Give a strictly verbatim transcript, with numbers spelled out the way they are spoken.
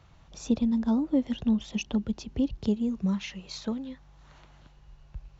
сиреноголовый вернулся чтобы теперь кирилл маша и соня